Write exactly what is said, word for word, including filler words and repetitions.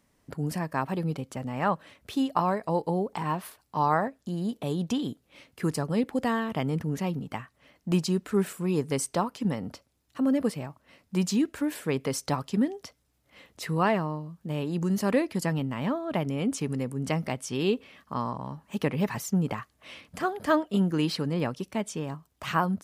동사가 활용이 됐잖아요. P-R-O-O-F-R-E-A-D 교정을 보다라는 동사입니다. Did you proofread this document? 한번 해보세요. Did you proofread this document? 좋아요. 네, 이 문서를 교정했나요? 라는 질문의 문장까지 어, 해결을 해봤습니다. 텅텅 English 오늘 여기까지예요. 다음